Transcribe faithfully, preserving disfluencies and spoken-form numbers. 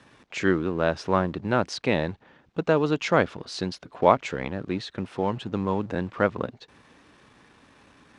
True, the last line did not scan, but that was a trifle, since the quatrain at least conformed to the mode then prevalent.